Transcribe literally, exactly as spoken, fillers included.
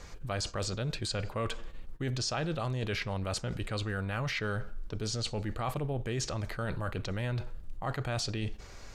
vice president, who said, quote, "We have decided on the additional investment because we are now sure the business will be profitable based on the current market demand, our capacity,